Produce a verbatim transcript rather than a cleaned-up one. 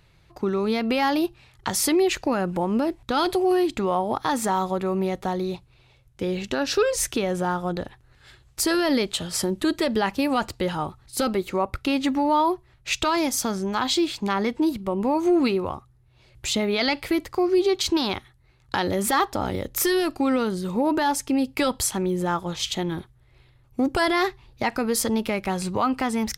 Kuloje běli a symieszkowe bomby do druhých dworów a zárodów mietali. Tež do šulskie zárody. Całe lecho sem tute blaki odběhał, zo bych obkedźbował, što je so z našich naletnych bombów uwiło. Przewiele kwitków widzieć nie, ale za to je całe kulo z huberskimi kyrbsami zaroszczene. Upada, jakoby so niekajka zvonka zemska